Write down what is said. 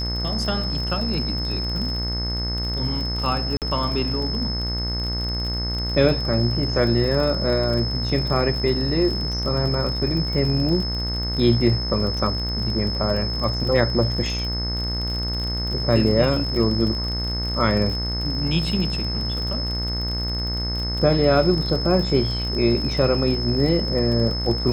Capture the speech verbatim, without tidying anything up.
Tamam, sen İtalya'ya gidecektin. Onun tarihleri falan belli oldu mu? Evet kanka, İtalya'ya e, gideceğim tarih belli. Sana hemen söyleyeyim, Temmuz yedi sanırsam gideceğim tarih. Aslında yaklaşmış. İtalya'ya yolculuk. Aynen. Niçin gidecektin bu sefer? İtalya abi bu sefer şey e, iş arama izni, e, oturma